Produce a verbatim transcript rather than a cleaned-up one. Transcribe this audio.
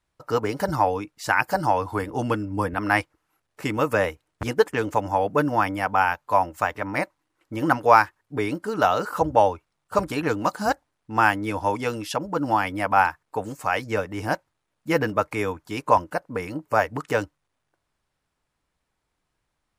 cửa biển Khánh Hội, xã Khánh Hội, huyện U Minh mười năm nay. Khi mới về, diện tích rừng phòng hộ bên ngoài nhà bà còn vài trăm mét. Những năm qua, biển cứ lỡ không bồi, không chỉ rừng mất hết, mà nhiều hộ dân sống bên ngoài nhà bà cũng phải dời đi hết. Gia đình bà Kiều chỉ còn cách biển vài bước chân.